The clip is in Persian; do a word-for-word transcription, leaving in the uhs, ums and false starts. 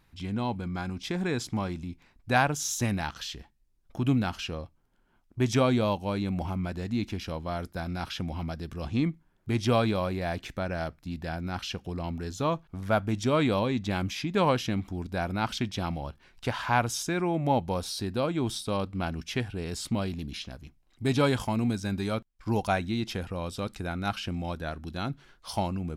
جناب منوچهر اسماعیلی در سه نقشه. کدوم نقشه؟ به جای آقای محمد علی کشاورز در نقش محمد ابراهیم، به جای آقای اکبر عبدی در نقش غلامرضا و به جای آقای جمشید هاشمپور در نقش جمال، که هر سه رو ما با صدای استاد منوچهر اسماعیلی میشنویم. به جای خانم زنده یاد رقیه چهره آزاد که در نقش مادر بودن، خانم